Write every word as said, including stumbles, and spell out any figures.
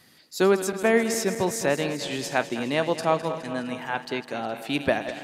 So it's a very simple setting. You just have the enable toggle and then the haptic uh, feedback.